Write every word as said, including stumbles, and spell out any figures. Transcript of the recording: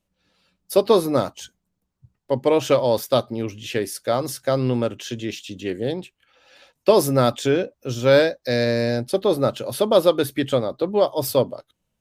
Co to znaczy? Poproszę o ostatni już dzisiaj skan, skan numer trzydzieści dziewięć. To znaczy, że, co to znaczy? Osoba zabezpieczona to była osoba,